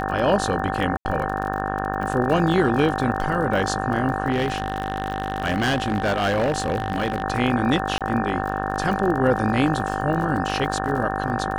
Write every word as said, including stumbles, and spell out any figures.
I also became a poet, and for one year lived in a paradise of my own creation. I imagined that I also might obtain a niche in the temple where the names of Homer and Shakespeare are consecrated.